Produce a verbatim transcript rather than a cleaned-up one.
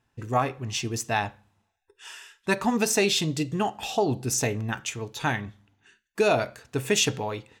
right when she was there. Their conversation did not hold the same natural tone. Girk, the fisher boy,